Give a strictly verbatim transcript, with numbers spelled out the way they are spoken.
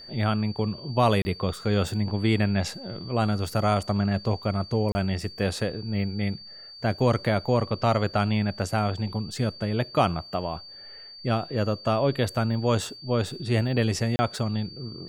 ihan niin kuin validi, koska jos niin kuin viidennes lainatusta rahasta menee tuhkana tuuleen, niin sitten jos se, niin, niin tämä korkea korko tarvitaan niin, että se olisi niin kuin sijoittajille kannattavaa. Ja, ja tota, oikeastaan niin voisi vois siihen edelliseen jaksoon niin